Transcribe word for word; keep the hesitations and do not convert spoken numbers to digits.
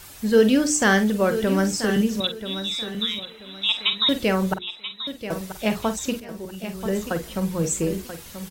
যদিও চান্দ বৰ্তমান চলি বৰ্তমান চলি তেওঁ এশ চিট কৰিবলৈ সক্ষম হৈছিল।